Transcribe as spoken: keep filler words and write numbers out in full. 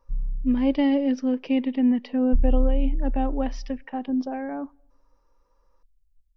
Maida is located in the toe of Italy, about west of Catanzaro.